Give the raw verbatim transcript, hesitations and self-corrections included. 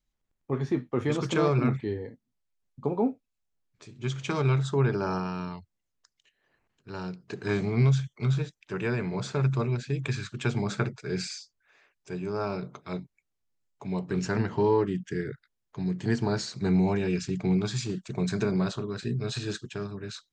Porque sí, Yo he prefiero más que escuchado nada como hablar, que... ¿Cómo, cómo? sí, yo he escuchado hablar sobre la, la te- eh, no sé, no sé, teoría de Mozart o algo así, que si escuchas Mozart es, te ayuda a, como a pensar mejor y te, como tienes más memoria y así, como no sé si te concentras más o algo así, no sé si has escuchado sobre eso.